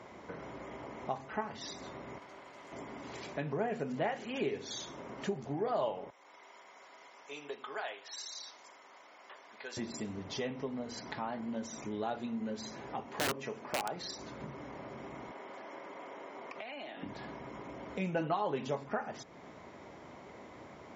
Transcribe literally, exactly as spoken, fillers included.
of Christ. And brethren, that is to grow in the grace, because it's in the gentleness, kindness, lovingness, approach of Christ, and in the knowledge of Christ.